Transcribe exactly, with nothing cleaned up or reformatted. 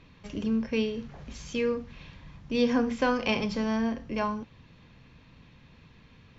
Lim Kay Siu Lee Hee Seng and Angela Liong